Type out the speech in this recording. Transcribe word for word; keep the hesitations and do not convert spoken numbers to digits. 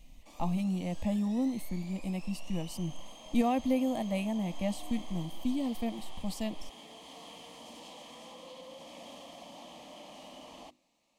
Afhængig af perioden ifølge Energistyrelsen. I øjeblikket er lagrene af gas fyldt med fireoghalvfems procent.